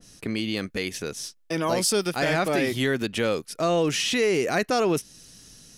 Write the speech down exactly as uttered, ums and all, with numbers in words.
comedian basis. And like, also the fact I have like, to hear the jokes. Oh shit! I thought it was